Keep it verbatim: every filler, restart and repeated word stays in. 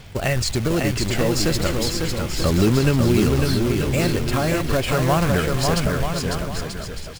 and stability control systems, aluminum wheels, and tire pressure monitoring system.